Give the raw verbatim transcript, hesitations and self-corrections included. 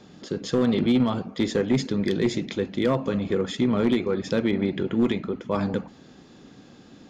Organisatsiooni viimatisel istungil esitleti Jaapani Hiroshima ülikoolis läbi viidud uuringut vahendab